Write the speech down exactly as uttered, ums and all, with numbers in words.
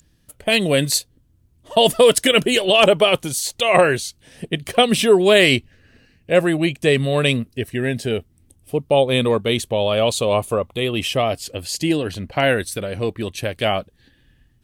Penguins, although it's going to be a lot about the Stars. It comes your way every weekday morning if you're into football and or baseball. I also offer up daily shots of Steelers and Pirates that I hope you'll check out